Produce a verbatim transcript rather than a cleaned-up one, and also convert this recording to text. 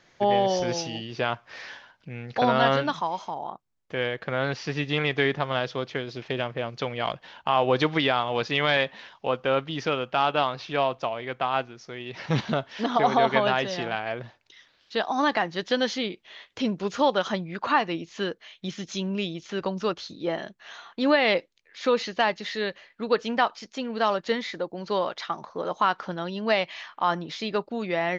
这边实习哦一下。嗯，可哦，那真的能好好啊。对，可能实习经历对于他们来说确实是非常非常重要的啊。我就不一样了，我是因为我得毕设的搭档需要找一个搭子，所以所以我就跟哦，他一这样。起来了。这样哦，那感觉真的是挺不错的，很愉快的一次一次经历，一次工作体验。因为说实在，就是如果进到进入到了真实的工作场合的话，可能因为啊、你是一个雇员。